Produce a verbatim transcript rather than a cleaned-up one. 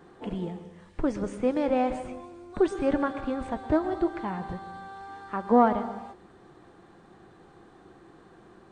Cria: pois você merece, por ser uma criança tão educada. Agora,